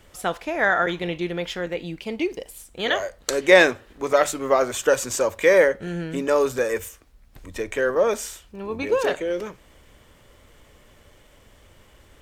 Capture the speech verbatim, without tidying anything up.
self-care are you going to do to make sure that you can do this, you know? Right. And again, with our supervisor stress and self-care, mm-hmm. he knows that if we take care of us, we'll, we'll be, be good. Able to take care of them.